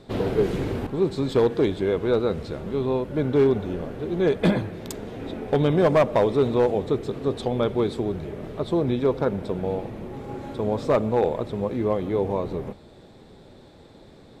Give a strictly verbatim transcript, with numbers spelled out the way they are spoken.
对决不是直球对决，不要这样讲，就是说面对问题嘛，就因为我们没有办法保证说哦，这这这从来不会出问题嘛，啊，出问题就看怎么怎么善后啊，怎么预防以后发生。